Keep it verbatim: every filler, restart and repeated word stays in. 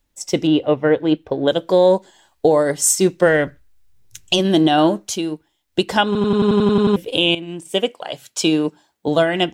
to be overtly political or super in the know to become in civic life, to learn